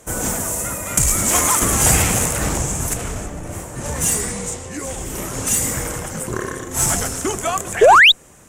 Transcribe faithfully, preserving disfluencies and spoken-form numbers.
I got two thumbs and